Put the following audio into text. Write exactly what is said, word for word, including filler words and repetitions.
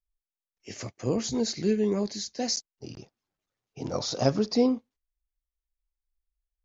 If a person is living out his destiny, he knows everything.